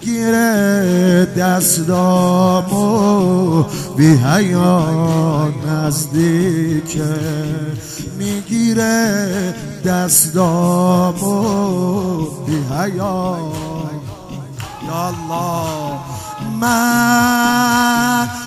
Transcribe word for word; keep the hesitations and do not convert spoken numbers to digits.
گیره دستامو بی حیا نزدیکه میگیره دستامو بی حیا یا الله من